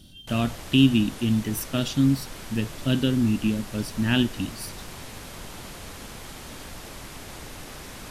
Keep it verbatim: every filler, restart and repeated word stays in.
T V in discussions with other media personalities.